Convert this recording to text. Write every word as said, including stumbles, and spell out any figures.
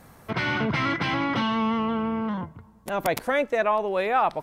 Now if I crank that all the way up,